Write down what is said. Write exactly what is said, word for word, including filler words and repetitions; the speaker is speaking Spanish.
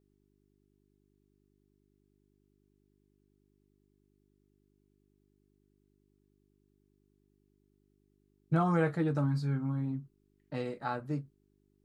No, mira que yo también soy muy eh, adicto